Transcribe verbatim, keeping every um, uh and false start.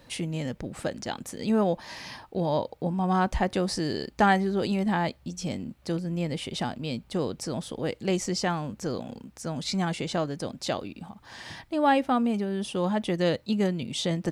训练的部分这样子。因为我我我妈妈她就是当然就是说因为她以前就是念的学校里面就有这种所谓类似像这种这种信仰学校的这种教育哈。另外一方面就是说她觉得一个女生的